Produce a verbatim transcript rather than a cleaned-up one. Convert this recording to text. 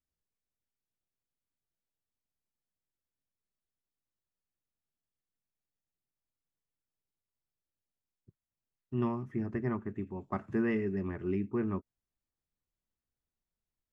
No, fíjate que no, que tipo, aparte de, de Merlí, pues no.